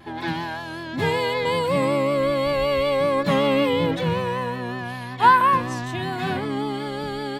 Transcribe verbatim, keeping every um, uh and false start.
Believe me, dear, that's true.